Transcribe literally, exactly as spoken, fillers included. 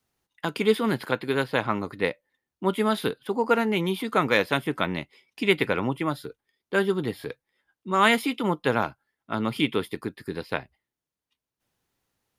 あ、切れそうなやつ買ってください、半額で。持ちます。そこからね、にしゅうかんかやさんしゅうかんね、切れてから持ちます。大丈夫です。まあ、怪しいと思ったら、あの、火通して食ってください。